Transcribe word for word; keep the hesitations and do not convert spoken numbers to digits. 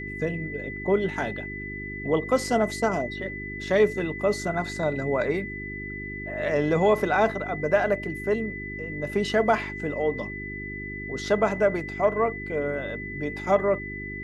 فيلم كل حاجة. والقصة نفسها شا- شايف القصة نفسها اللي هو ايه، اللي هو في الاخر بدأ لك الفيلم ان في شبح في الأوضة، والشبح ده بيتحرك آه، بيتحرك